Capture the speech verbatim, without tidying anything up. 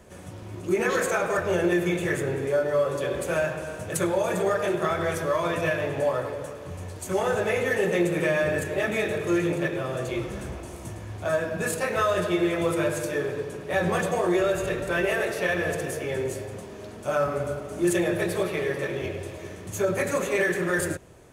We never stop working on new features into the Unreal Engine. It's a, it's a always work in progress. We're always adding more. So one of the major new things we've added is ambient occlusion technology. Uh, this technology enables us to add much more realistic dynamic shadows to scenes um, using a pixel shader technique. So pixel shader traverses